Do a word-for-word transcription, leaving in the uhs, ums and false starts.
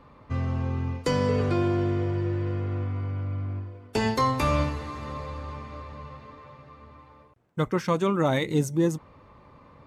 doctor Sajal Roy, SBS